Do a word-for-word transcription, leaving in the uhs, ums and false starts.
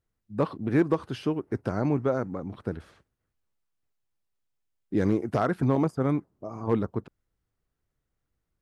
ضغط غير ضغط الشغل، التعامل بقى بقى مختلف. يعني انت عارف ان هو مثلا هقول لك، كنت